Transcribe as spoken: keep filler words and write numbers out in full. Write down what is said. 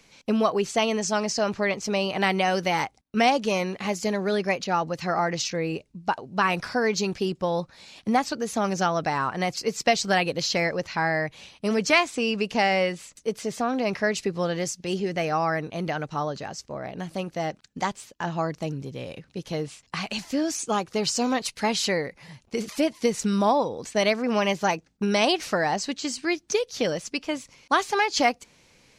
And what we say in the song is so important to me. And I know that Megan has done a really great job with her artistry by, by encouraging people. And that's what this song is all about. And it's, it's special that I get to share it with her and with Jesse, because it's a song to encourage people to just be who they are and, and don't apologize for it. And I think that that's a hard thing to do, because it feels like there's so much pressure to fit this mold that everyone is like made for us, which is ridiculous, because last time I checked,